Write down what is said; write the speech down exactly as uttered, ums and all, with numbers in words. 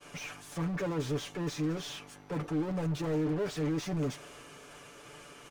fan que les espècies, per poder menjar herba, segueixin les